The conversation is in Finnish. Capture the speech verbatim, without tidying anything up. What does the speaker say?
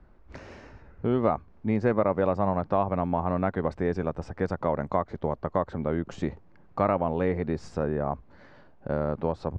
Hyvä. Niin sen verran vielä sanon, että Ahvenanmaahan on näkyvästi esillä tässä kesäkauden kaksituhattakaksikymmentäyksi Karavan lehdissä ja ö, tuossa